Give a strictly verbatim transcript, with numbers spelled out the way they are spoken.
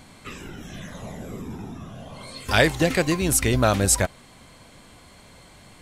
Aj vďaka Devínskej máme ská...